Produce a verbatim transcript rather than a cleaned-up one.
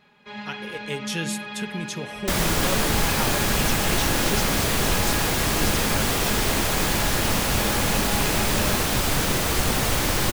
I, it, it just took me to a whole new level of how education system is.